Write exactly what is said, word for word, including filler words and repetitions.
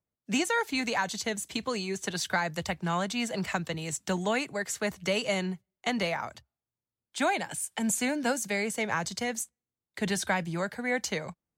These are a few of the adjectives people use to describe the technologies and companies Deloitte works with day in and day out. Join us, and soon those very same adjectives could describe your career too.